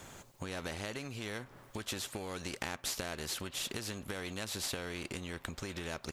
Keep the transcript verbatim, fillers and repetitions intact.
We have a heading here, which is for the app status, which isn't very necessary in your completed application.